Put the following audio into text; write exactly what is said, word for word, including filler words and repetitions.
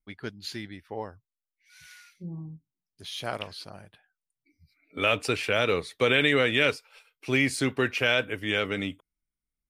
we couldn't see before. Mm. The shadow side. Lots of shadows. But anyway, yes, please super chat if you have any